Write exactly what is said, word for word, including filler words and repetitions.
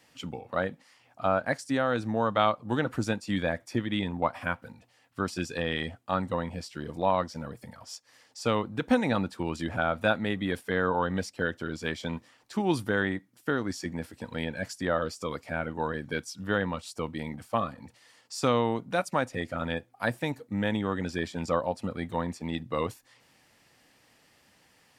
right? Uh, X D R is more about, we're going to present to you the activity and what happened versus a ongoing history of logs and everything else. So depending on the tools you have, that may be a fair or a mischaracterization. Tools vary fairly significantly, and X D R is still a category that's very much still being defined. So that's my take on it. I think many organizations are ultimately going to need both.